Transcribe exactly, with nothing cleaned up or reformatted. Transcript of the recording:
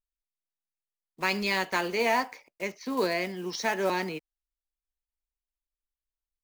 Baina taldeak ez zuen luzaroan iraun.